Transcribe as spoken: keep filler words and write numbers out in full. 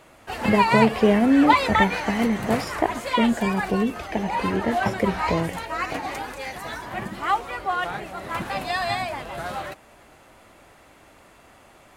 Da qualche anno Raffaele Costa affianca alla politica l'attività di scrittore.